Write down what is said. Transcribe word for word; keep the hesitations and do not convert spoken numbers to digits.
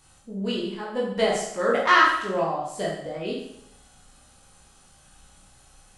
"We have the best bird after all," said they.